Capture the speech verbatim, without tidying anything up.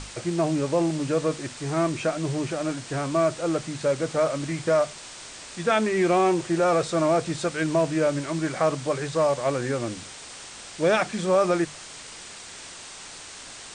لكنه يظل مجرد اتهام شأنه شأن الاتهامات التي ساقتها أمريكا بدعم إيران خلال السنوات السبع الماضية من عمر الحرب والحصار على اليمن. ويعكس هذا